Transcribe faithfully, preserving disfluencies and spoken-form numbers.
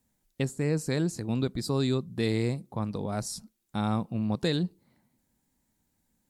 Este es el segundo episodio de Cuando vas a un motel.